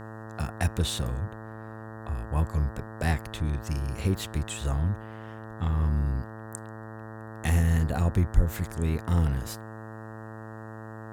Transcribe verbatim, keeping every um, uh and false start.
uh, episode. Uh, welcome back to the Hate Speech Zone. Um, and I'll be perfectly honest.